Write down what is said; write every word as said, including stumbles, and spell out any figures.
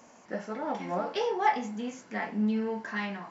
there's a lot of work eh what is this like new kind of